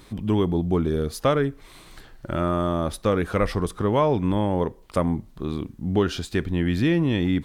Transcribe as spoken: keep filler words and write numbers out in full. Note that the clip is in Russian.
Другой был более старый. Старый хорошо раскрывал, но там больше степени везения, и